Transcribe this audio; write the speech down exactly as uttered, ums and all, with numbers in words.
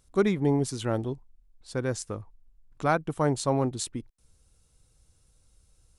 "Good evening, Missus Randall," said Esther, glad to find someone to speak.